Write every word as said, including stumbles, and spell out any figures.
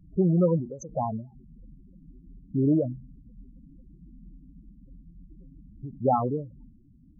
พรุ่งนี้เราก็หยุดราชการนะมีหรือยังยาวด้วย